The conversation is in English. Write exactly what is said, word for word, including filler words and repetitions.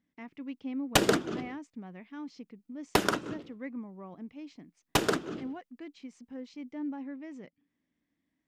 After we came away, I asked Mother how she could listen to such a rigmarole in patience, and what good she supposed she had done by her visit.